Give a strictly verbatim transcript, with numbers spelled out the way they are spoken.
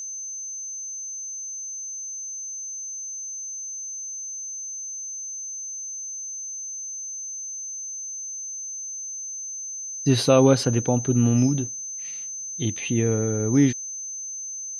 C'est ça, ouais, ça dépend un peu de mon mood. Et puis, euh, oui,